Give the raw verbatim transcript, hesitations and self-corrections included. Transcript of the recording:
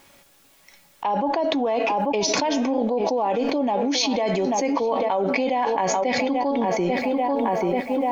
Abokatuek Estrasburgoko areto nagusira jotzeko aukera aztertuko dute.